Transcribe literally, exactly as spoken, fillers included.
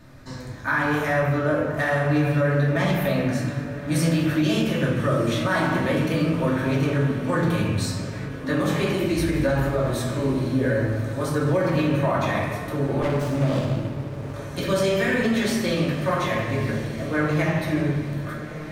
I have learned, uh, we've learned many things using the creative approach, like debating or creating board games. The most creative piece we've done throughout the school year was the board game project to avoid May. It was a very interesting project where we had to